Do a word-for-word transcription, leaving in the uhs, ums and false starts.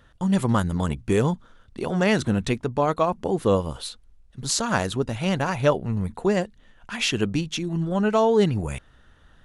Oh, never mind the money, Bill. The old man's going to take the bark off both of us. And besides, with the hand I helped when we quit, I should have beat you and won it all anyway.